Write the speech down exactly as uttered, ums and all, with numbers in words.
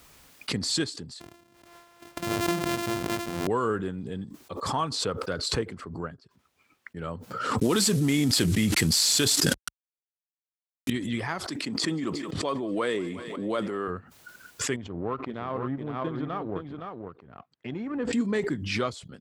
consistency. Word and, and a concept that's taken for granted. You know, what does it mean to be consistent? You, you have to continue to plug away whether things are working out or even when things are not working, things are not working out. And even if you make adjustments,